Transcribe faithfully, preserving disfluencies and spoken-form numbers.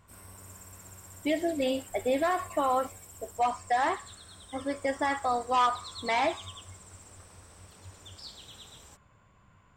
Recently, a device called the Buster has been designed for Locksmith.